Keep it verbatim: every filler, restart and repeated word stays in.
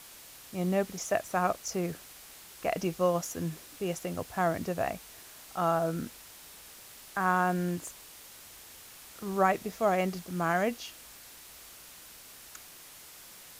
You know, nobody sets out to get a divorce and be a single parent, do they? Um, and right before I ended the marriage,